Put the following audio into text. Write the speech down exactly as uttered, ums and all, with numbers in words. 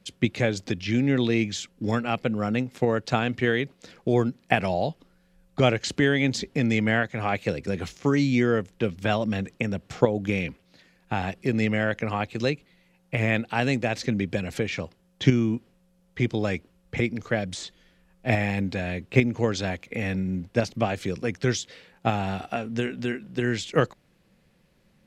because the junior leagues weren't up and running for a time period or at all, got experience in the American Hockey League, like a free year of development in the pro game uh, in the American Hockey League. And I think that's going to be beneficial to people like Peyton Krebs and uh, Caden Korczak and Dustin Byfield. Like there's, uh, uh, there, there, there's, or